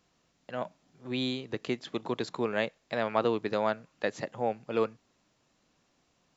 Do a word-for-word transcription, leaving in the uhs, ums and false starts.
you know, we the kids would go to school, right? And then my mother would be the one that's at home alone.